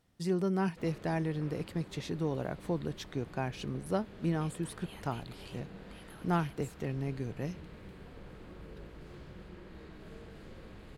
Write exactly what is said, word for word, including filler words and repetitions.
Yüzyılda nar defterlerinde ekmek çeşidi olarak fodla çıkıyor karşımıza. bin altı yüz kırk tarihli nar defterine göre